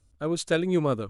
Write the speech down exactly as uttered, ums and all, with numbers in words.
I was telling you, mother.